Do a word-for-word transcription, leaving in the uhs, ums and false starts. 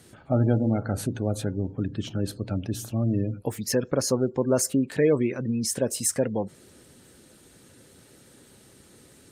Ale wiadomo, jaka sytuacja geopolityczna jest po tamtej stronie. Oficer prasowy Podlaskiej Krajowej Administracji Skarbowej